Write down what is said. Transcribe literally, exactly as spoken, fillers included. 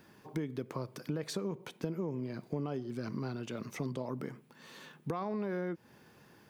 byggde på att läxa upp den unge och naive managern från Derby. Brown